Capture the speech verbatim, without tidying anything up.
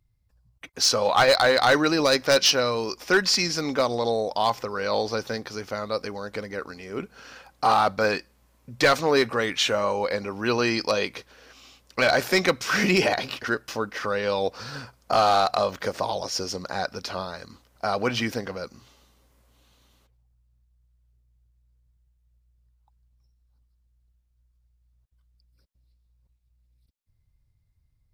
So I, I, I really like that show. Third season got a little off the rails, I think, because they found out they weren't going to get renewed. Uh, but definitely a great show, and a really, like, I think a pretty accurate portrayal uh, of Catholicism at the time. Uh, what did you think of it?